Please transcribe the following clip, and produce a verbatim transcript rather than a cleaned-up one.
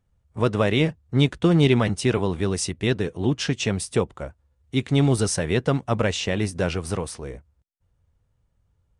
Во дворе никто не ремонтировал велосипеды лучше, чем Степка, и к нему за советом обращались даже взрослые.